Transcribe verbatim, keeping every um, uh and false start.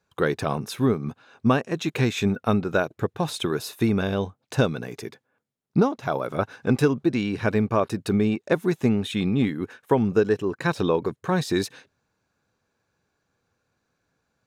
great-aunt's room, my education under that preposterous female terminated. Not, however, until Biddy had imparted to me everything she knew, from the little catalogue of prices